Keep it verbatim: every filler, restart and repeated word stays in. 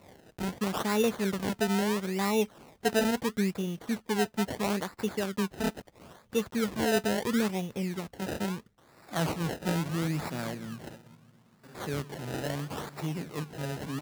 Nicht mehr sei es, und das ist die Mehrerlei, bedeuteten die tiefbewegten zweiundachtzig-jährigen Typ, durch die halbe Innere in der Person. Es ist ein Höhensagen. So, wenn es